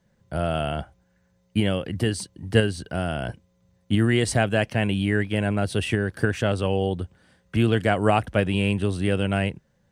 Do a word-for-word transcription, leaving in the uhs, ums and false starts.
Uh, you know, does does uh, Urias have that kind of year again? I'm not so sure. Kershaw's old. Buehler got rocked by the Angels the other night.